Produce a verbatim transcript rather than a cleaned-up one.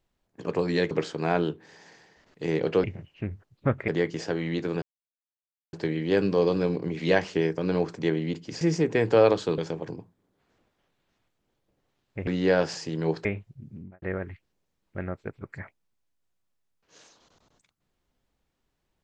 Otro día que personal, eh, otro Ok. día quizá vivir donde estoy viviendo, dónde mis viajes, dónde me gustaría vivir. Quizás sí, sí, tienes toda la razón de esa forma. Ok, Días sí me gusta. ok, vale, vale. Bueno, te toca.